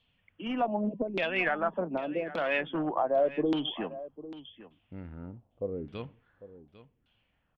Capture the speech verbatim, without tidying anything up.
y la municipalidad de Irala Fernández a través de su área de producción. Uh-huh. Correcto. Correcto.